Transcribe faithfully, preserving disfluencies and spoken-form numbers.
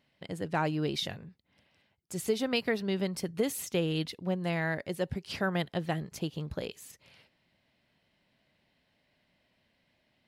is evaluation. Decision makers move into this stage when there is a procurement event taking place.